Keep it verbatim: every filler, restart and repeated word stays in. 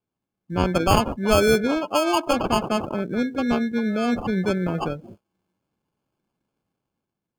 Nonetheless, we will review all of the process and implementing more stringent measures.